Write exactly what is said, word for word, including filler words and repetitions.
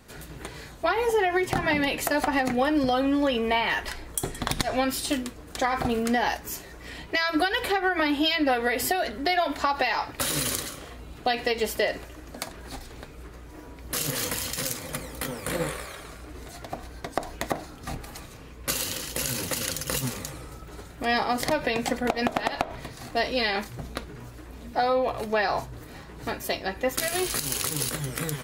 Why is it every time I make stuff I have one lonely gnat that wants to drive me nuts? Now I'm going to cover my hand over it so they don't pop out like they just did. Well, I was hoping to prevent that, but you know, oh well. Let's see, like this maybe?